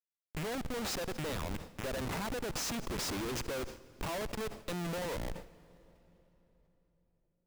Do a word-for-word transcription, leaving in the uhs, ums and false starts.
Voltaire set it down that a habit of secrecy is both politic and moral.